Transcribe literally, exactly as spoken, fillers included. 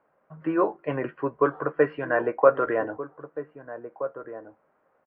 Activo en el fútbol profesional ecuatoriano.